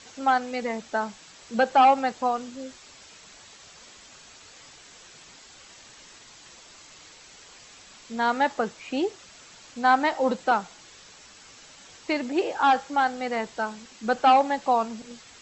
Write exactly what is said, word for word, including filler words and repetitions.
आसमान में रहता। बताओ मैं कौन हूँ? ना मैं पक्षी, ना मैं उड़ता, फिर भी आसमान में रहता। बताओ मैं कौन हूँ?